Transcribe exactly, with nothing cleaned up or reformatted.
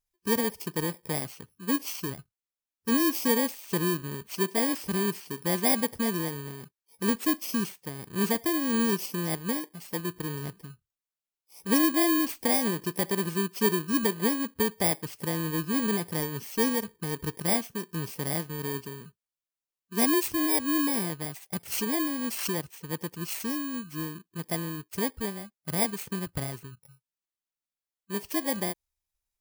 первых четырех классов. Вы все. Имеющие рост средний, цветовых рысы, глаза обыкновенные, лицо чистое, но зато не имеющее ни одной особой приметы. Вы недавние странники, которых за утерю вида гонят по этапу с крайнего юга на крайний север, моей прекрасной и несуразной родины. Я мысленно обнимаю вас от всего моего сердца в этот весенний день, накануне теплого, радостного праздника. Но в те года